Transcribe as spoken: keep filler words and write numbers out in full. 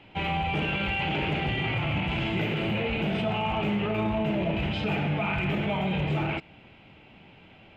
Slapped by the bones.